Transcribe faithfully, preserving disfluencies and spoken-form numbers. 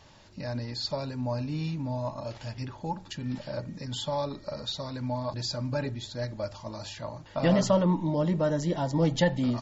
یعنی سال مالی ما تغییر خورد، چون این سال سال ما دسامبر بیست و یک بعد خلاص شود. یعنی سال مالی بعد از این از ماه جدید